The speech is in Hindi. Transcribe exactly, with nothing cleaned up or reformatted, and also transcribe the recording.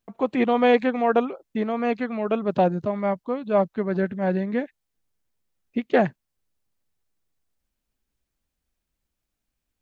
आपको तीनों में एक एक मॉडल तीनों में एक एक मॉडल बता देता हूँ मैं आपको, जो आपके बजट में आ जाएंगे। ठीक है।